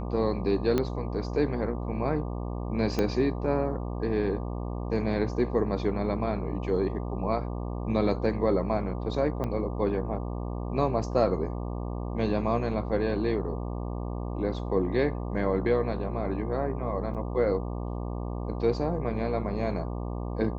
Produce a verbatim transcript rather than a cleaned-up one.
donde ya les contesté y me dijeron como, ay, necesita eh, tener esta información a la mano, y yo dije como, ah, no la tengo a la mano, entonces, ay, ¿cuándo lo puedo llamar? No, más tarde. Me llamaron en la feria del libro, les colgué, me volvieron a llamar, y yo dije, ay, no, ahora no puedo. Entonces, ay, mañana en la mañana. El